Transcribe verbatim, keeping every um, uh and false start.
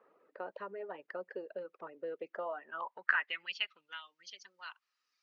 ก็ถ้าไม่ไหวก็คือ เออ ปล่อยเบอร์ไปก่อนเนาะ โอกาสยังไม่ใช่ของเรา ไม่ใช่จังหวะ